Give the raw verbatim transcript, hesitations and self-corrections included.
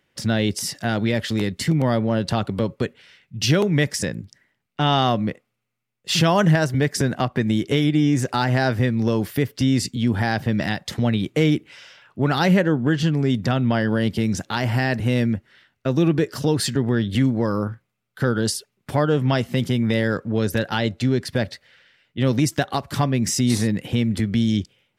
tonight. Uh, we actually had two more I wanted to talk about, but Joe Mixon. Um, Sean has Mixon up in the eighties. I have him low fifties. You have him at twenty-eight. When I had originally done my rankings, I had him a little bit closer to where you were, Curtis. Part of my thinking there was that I do expect, you know, at least the upcoming season, him to be